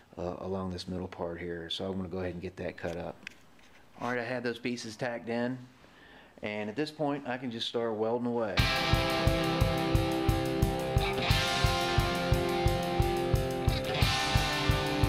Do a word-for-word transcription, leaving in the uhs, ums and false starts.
uh, along this middle part here. So I'm going to go ahead and get that cut up. Alright, I had those pieces tacked in, and at this point I can just start welding away.